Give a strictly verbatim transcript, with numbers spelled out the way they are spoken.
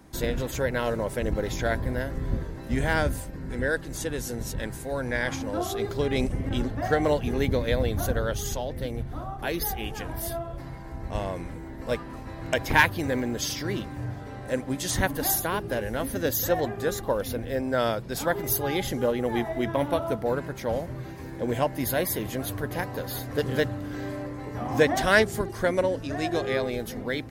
Los Angeles right now, I don't know if anybody's tracking that. You have American citizens and foreign nationals, including e- criminal illegal aliens that are assaulting ICE agents, um, like attacking them in the street. And we just have to stop that. Enough of this civil discourse. And in uh, this reconciliation bill, you know, we we bump up the Border Patrol and we help these ICE agents protect us. The, the, the time for criminal illegal aliens, rape,